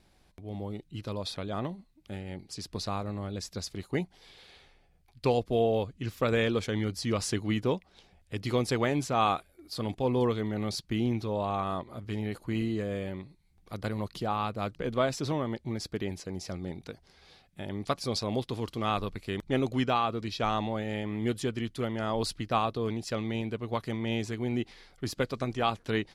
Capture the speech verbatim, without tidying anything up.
uomo italo-australiano, e si sposarono e lei si trasferì qui. Dopo il fratello, cioè mio zio, ha seguito e di conseguenza sono un po' loro che mi hanno spinto a, a venire qui e a dare un'occhiata. E doveva essere solo una, un'esperienza inizialmente. E infatti sono stato molto fortunato perché mi hanno guidato, diciamo, e mio zio addirittura mi ha ospitato inizialmente per qualche mese, quindi rispetto a tanti altri